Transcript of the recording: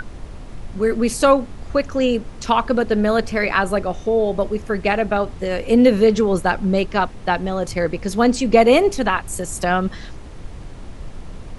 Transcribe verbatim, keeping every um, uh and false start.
we're, we so quickly talk about the military as like a whole, but we forget about the individuals that make up that military, because once you get into that system,